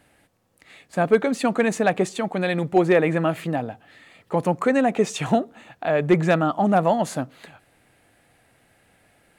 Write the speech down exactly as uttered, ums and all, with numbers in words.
C'est un peu comme si on connaissait la question qu'on allait nous poser à l'examen final. Quand on connaît la question euh, d'examen en avance,